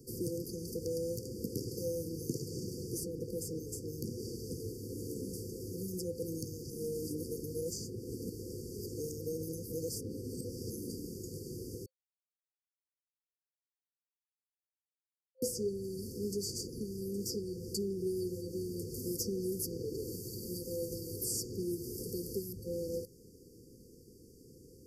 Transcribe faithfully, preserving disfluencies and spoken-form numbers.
feeling comfortable when it's not the person next to you. My hands open and I use the English. And then for this. This year, I'm just trying to do really whatever the team needs me to do. Whether that's be a big dick or